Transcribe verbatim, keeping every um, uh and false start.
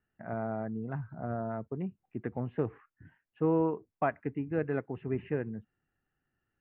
uh, ni lah uh, apa ni kita conserve. So part ketiga adalah conservation.